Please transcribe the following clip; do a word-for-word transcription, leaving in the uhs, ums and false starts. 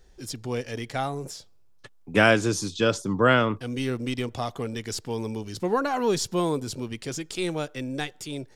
It's your boy, Eddie Collins. Guys, this is Justin Brown. And me, a medium popcorn nigga spoiling movies. But we're not really spoiling this movie because it came out in nineteen